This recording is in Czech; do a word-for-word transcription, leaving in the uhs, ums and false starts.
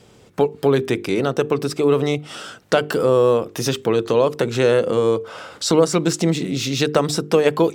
po, politiky na té politické úrovni, tak uh, ty jsi politolog, takže uh, souhlasil bys s tím, že, že tam se to jako